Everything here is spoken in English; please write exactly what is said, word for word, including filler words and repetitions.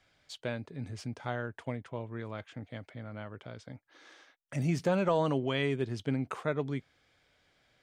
spent in his entire twenty twelve re-election campaign on advertising. And he's done it all in a way that has been incredibly